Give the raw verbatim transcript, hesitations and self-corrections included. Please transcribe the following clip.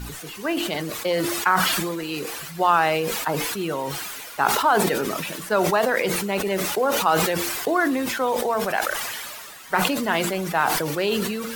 the situation is actually why I feel that positive emotion. So whether it's negative or positive or neutral or whatever, recognizing that the way you